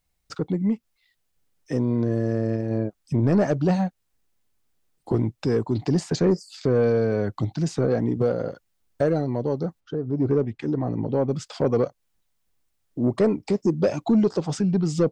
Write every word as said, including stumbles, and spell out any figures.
اسقاط نجمي ان ان انا قبلها كنت كنت لسه شايف كنت لسه يعني بقى قاري عن الموضوع ده، شايف فيديو كده بيتكلم عن الموضوع ده باستفاضه بقى، وكان كاتب بقى كل التفاصيل دي بالظبط.